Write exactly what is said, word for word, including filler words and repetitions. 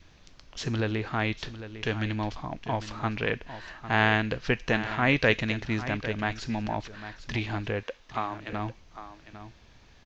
Similarly, height to a minimum of, of one hundred, and width and height I can increase them to a maximum of three hundred. Um, you know,